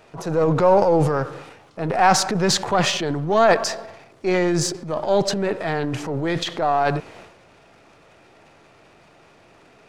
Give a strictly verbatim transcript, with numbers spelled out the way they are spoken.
to though go over and ask this question: what is the ultimate end for which God